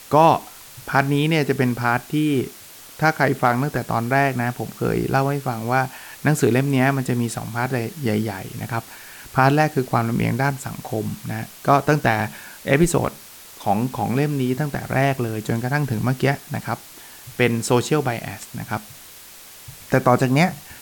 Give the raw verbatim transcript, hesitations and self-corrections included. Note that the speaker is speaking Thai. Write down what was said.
ก็พาร์ทนี้เนี่ยจะเป็นพาร์ทที่ถ้าใครฟังตั้งแต่ตอนแรกนะผมเคยเล่าให้ฟังว่าหนังสือเล่มนี้มันจะมีสองพาร์ทใหญ่ๆนะครับพาร์ทแรกคือความลำเอียงด้านสังคมนะก็ตั้งแต่เอพิโซดของของเล่มนี้ตั้งแต่แรกเลยจนกระทั่งถึงเมื่อกี้นะครับเป็น social bias นะครับแต่ต่อจากเนี้ย